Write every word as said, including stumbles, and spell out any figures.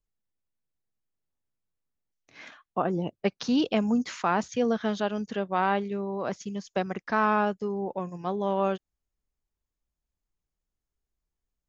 Olha, aqui é muito fácil arranjar um trabalho assim no supermercado ou numa loja.